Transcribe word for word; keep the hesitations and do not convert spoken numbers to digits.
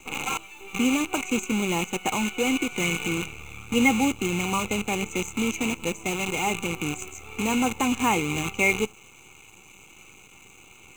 Bilang pagsisimula sa taong twenty twenty, minabuti ng Mountain Provinces Mission of the Seventh-day Adventists na magtanghal ng caregiver